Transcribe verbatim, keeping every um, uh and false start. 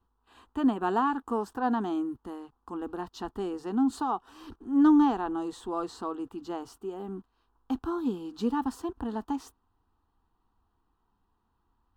Teneva l'arco stranamente, con le braccia tese, non so, non erano i suoi soliti gesti, e, e poi girava sempre la testa.